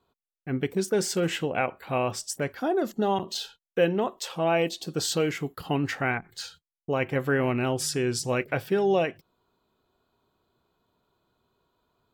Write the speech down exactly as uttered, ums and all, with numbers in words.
And because they're social outcasts, they're kind of not, they're not tied to the social contract like everyone else is. Like, I feel like